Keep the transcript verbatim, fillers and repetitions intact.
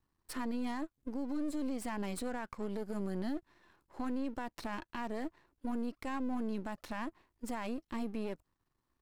सानैया गुबुन जुलि जानाय जराखौ लोगो मोनो, हनी बात्रा आरो मनिका म'नि बात्रा, जाय आई बी एफ